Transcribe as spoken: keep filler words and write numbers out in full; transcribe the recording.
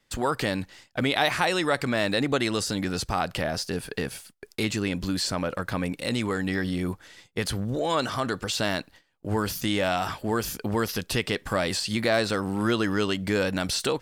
it's working. I mean, I highly recommend anybody listening to this podcast, if if Ageley and Blue Summit are coming anywhere near you, it's one hundred percent worth the uh, worth worth the ticket price. You guys are really, really good, and I'm still